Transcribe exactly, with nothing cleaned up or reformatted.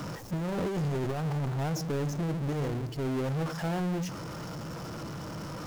نوعی حیوان هم هست به اسم دل که یهو خرمش